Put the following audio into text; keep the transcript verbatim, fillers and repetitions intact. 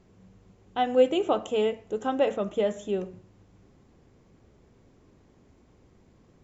I'm waiting for Kael to come back from Peirce Hill